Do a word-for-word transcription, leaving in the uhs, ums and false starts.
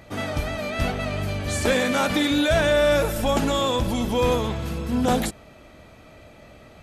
Σε ένα τηλέφωνο βουβό να